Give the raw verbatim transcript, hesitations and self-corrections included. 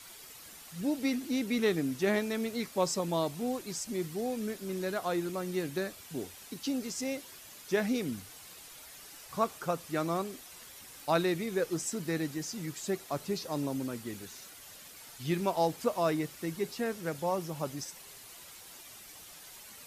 Bu bilgiyi bilelim. Cehennemin ilk basamağı bu, ismi bu, müminlere ayrılan yer de bu. İkincisi cehim. Kat kat yanan, alevi ve ısı derecesi yüksek ateş anlamına gelir. yirmi altı ayette geçer ve bazı hadis